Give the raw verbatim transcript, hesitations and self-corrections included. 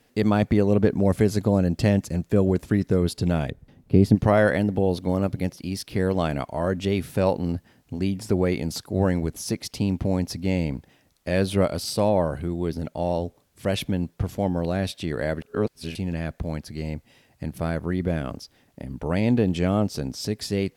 it might be a little bit more physical and intense and filled with free throws tonight. Cason Pryor and the Bulls going up against East Carolina. R J Felton leads the way in scoring with sixteen points a game. Ezra Ausar, who was an all-freshman performer last year, averaged thirteen point five points a game and five rebounds. And Brandon Johnson, six eight,